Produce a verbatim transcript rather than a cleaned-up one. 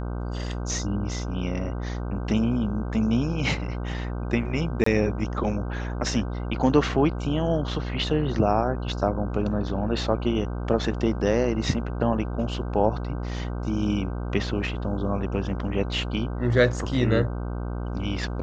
Sim, sim, é. Não tem, não tem nem, não tem nem ideia de como. Assim, e quando eu fui, tinham surfistas lá que estavam pegando as ondas, só que, para você ter ideia, eles sempre estão ali com suporte de pessoas que estão usando ali, por exemplo, um jet ski. Um jet ski, porque né? Isso,